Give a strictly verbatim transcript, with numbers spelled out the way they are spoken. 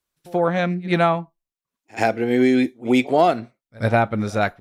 for him, you know? Happened to me week one. It happened to Zach